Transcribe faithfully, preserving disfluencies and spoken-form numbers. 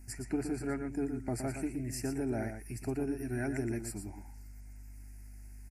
La escritura es realmente el pasaje inicial de la historia real del Éxodo.